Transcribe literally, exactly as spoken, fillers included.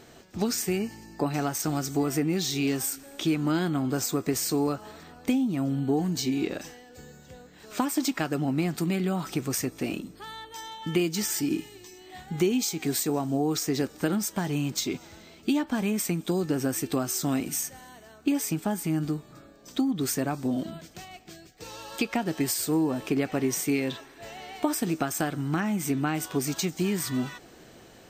Você, com relação às boas energias que emanam da sua pessoa, tenha um bom dia. Faça de cada momento o melhor que você tem. Dê de si. Deixe que o seu amor seja transparente e apareça em todas as situações. E assim fazendo, tudo será bom. Que cada pessoa que lhe aparecer possa lhe passar mais e mais positivismo.